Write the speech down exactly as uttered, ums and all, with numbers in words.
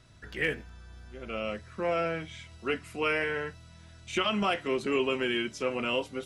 Again. We got uh, Crush, Ric Flair, Shawn Michaels, who eliminated someone else, Mister